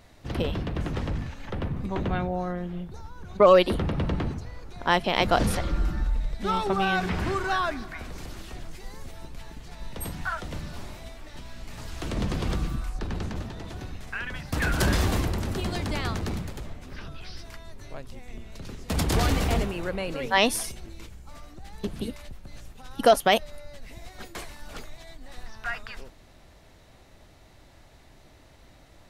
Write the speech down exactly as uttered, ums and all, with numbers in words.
Okay. Broke my wall already. Broke already. Okay, I got set. No, coming in. Healer down. One G P. One enemy remaining. Nice. G P. He got spike.